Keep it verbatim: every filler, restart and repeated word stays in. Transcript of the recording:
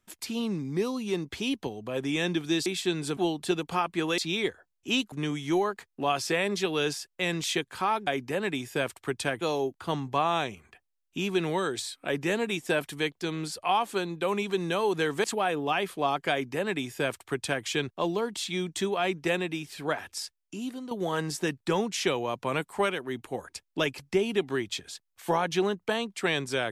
fifteen million people by the end of this nation's equal to the population year. Equal New York, Los Angeles, and Chicago identity theft protection combined. Even worse, identity theft victims often don't even know they're victims. That's why LifeLock Identity Theft Protection alerts you to identity threats, even the ones that don't show up on a credit report, like data breaches, fraudulent bank transactions,